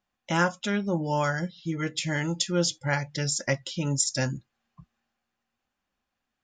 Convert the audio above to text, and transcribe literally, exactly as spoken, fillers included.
After the war he returned to his practice at Kingston.